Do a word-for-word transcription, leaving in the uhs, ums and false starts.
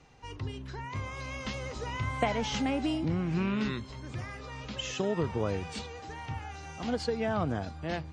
Fetish, maybe? Mm-hmm. Shoulder blades. I'm going to say yeah on that. Yeah.